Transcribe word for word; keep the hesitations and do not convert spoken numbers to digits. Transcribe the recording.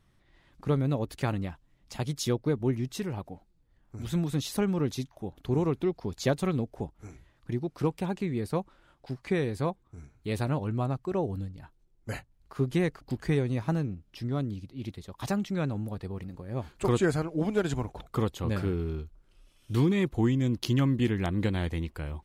그러면 어떻게 하느냐? 자기 지역구에 뭘 유치를 하고 음. 무슨 무슨 시설물을 짓고 도로를 뚫고 지하철을 놓고 음. 그리고 그렇게 하기 위해서 국회에서 음. 예산을 얼마나 끌어오느냐. 네. 그게 그 국회의원이 하는 중요한 일이, 일이 되죠. 가장 중요한 업무가 돼버리는 거예요. 쪽지 예산을 오 분 전에 집어넣고. 그렇죠. 네. 그 눈에 보이는 기념비를 남겨놔야 되니까요.